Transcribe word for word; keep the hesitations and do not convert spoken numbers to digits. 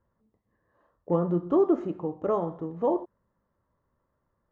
Quando tudo ficou pronto, voltou